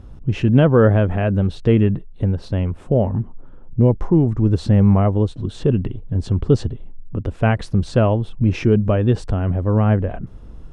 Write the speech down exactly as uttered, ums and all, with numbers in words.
We should never have had them stated in the same form, nor proved with the same marvelous lucidity and simplicity, but the facts themselves we should by this time have arrived at.